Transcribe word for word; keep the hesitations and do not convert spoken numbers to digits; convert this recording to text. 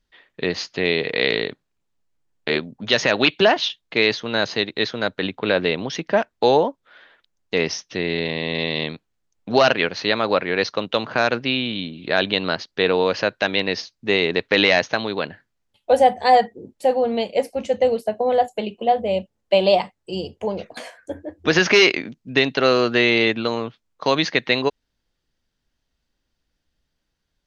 Este, eh, eh, ya sea Whiplash, que es una serie, es una película de música, o este Warrior, se llama Warrior, es con Tom Hardy y alguien más, pero esa también es de, de pelea, está muy buena. O sea, ah, según me escucho, te gusta como las películas de pelea y puño. Pues es que dentro de los hobbies que tengo,